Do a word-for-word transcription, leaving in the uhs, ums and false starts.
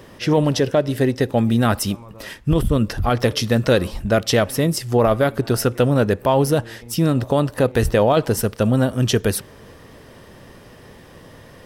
și vom încerca diferite combinații. Nu sunt alte accidentări, dar cei absenți vor avea câte o săptămână de pauză, ținând cont că peste o altă săptămână începe